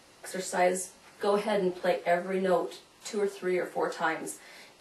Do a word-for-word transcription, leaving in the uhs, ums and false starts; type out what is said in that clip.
exercise, go ahead and play every note two or three or four times.